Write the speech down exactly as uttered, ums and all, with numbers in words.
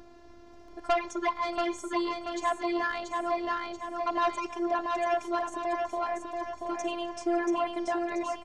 According to the N E C, Chapter nine, Chapter nine, a multi-conductor reflects a report containing two or more conductors.